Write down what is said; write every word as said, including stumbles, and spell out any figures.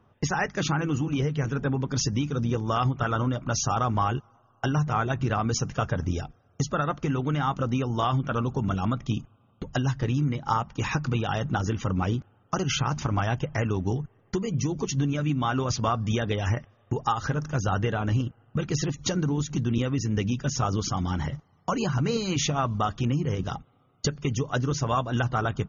इस आयत का शान नुज़ूल यह है कि हज़रत अबू बकर सिद्दीक रज़ियल्लाहु ताला अन्हु ने अपना सारा माल अल्लाह ताला की राह में सदका कर दिया। इस पर अरब के लोगों ने आप रज़ियल्लाहु ताला अन्हु को मलामत की तो अल्लाह करीम ने आपके हक में आयत नाजिल फरमाई और इरशाद फरमाया कि ऐ लोगो, तुम्हें जो कुछ दुनियावी मालो असबाब दिया गया है वो आखिरत का ज़ादेरा नहीं बल्कि सिर्फ चंद रोज की दुनियावी जिंदगी का साजो सामान है और यह हमेशा बाकी नहीं रहेगा, जबकि जो अजर सवाब अल्लाह ताला के